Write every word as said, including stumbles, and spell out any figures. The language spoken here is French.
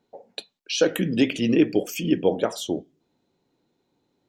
chacune déclinée pour filles et pour garçons.